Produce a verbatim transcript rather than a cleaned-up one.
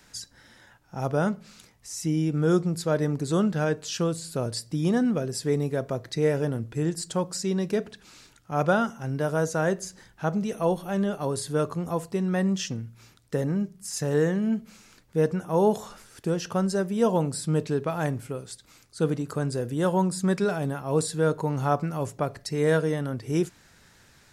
Aber sie mögen zwar dem Gesundheitsschutz dort dienen, weil es weniger Bakterien und Pilztoxine gibt, aber andererseits haben die auch eine Auswirkung auf den Menschen. Denn Zellen werden auch durch Konservierungsmittel beeinflusst. So wie die Konservierungsmittel eine Auswirkung haben auf Bakterien und Hefe,